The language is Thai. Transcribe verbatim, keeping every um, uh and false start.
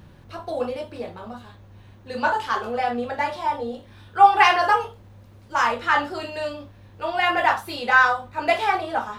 ผ้าปูนี่ได้เปลี่ยนบ้างไหมคะหรือมาตรฐานโรงแรมนี้มันได้แค่นี้โรงแรมเราต้องหลายพันคืนนึงโรงแรมระดับสี่ดาวทำได้แค่นี้เหรอคะ